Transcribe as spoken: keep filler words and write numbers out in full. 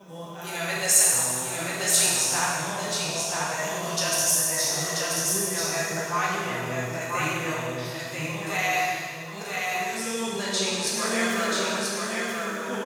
You know, in the South, you know, in the Chiefs, stop, the Chiefs, stop at all justice and all justice, you know, at the monument that they built, that they that that the Chiefs forever, Chiefs forever.